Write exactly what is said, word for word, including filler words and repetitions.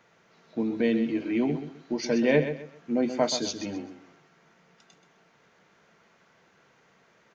Convent i riu, ocellet, no hi faces niu.